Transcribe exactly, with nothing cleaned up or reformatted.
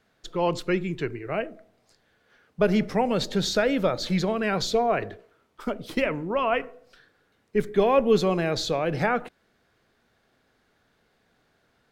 God speaking to me, right? But he promised to save us. He's on our side. Yeah, right. If God was on our side, how